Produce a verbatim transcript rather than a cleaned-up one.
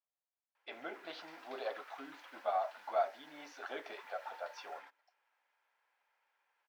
Im Mündlichen wurde er geprüft über Guardinis Rilke-Interpretation.